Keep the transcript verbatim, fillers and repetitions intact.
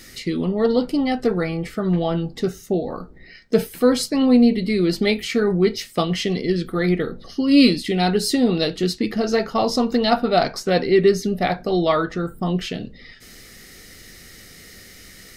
two, and we're looking at the range from one to four. The first thing we need to do is make sure which function is greater. Please do not assume that just because I call something f of x that it is in fact the larger function.